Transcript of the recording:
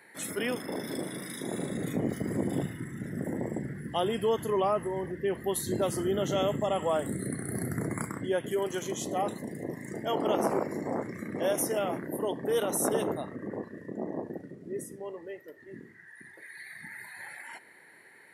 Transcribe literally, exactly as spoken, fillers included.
Frio. Ali do outro lado, onde tem o posto de gasolina, já é o Paraguai. E aqui onde a gente está é o Brasil. Essa é a fronteira seca. Esse monumento aqui